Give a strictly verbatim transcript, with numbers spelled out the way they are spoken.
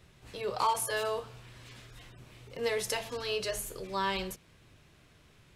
You also, and there's definitely just lines.